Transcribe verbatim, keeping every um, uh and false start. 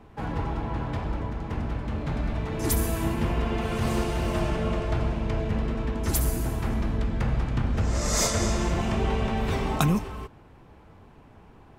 Ano?